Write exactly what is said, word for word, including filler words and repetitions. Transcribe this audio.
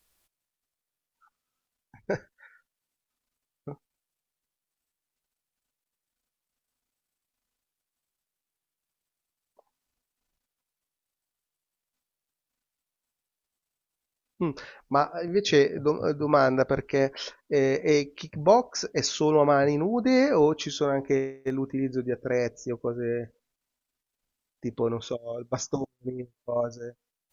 Mm, Ma invece do- domanda perché eh, è kickbox è solo a mani nude o ci sono anche l'utilizzo di attrezzi o cose tipo, non so, bastoni, cose?